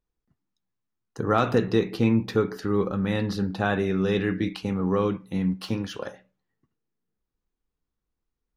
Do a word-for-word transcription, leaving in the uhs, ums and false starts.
The route that Dick King took through Amanzimtoti later became a road named Kingsway.